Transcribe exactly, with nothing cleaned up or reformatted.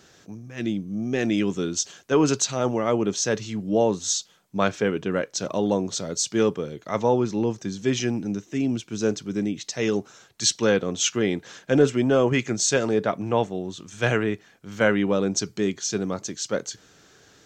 many, many others. There was a time where I would have said he was my favourite director alongside Spielberg. I've always loved his vision and the themes presented within each tale displayed on screen. And as we know, he can certainly adapt novels very, very well into big cinematic spectacles.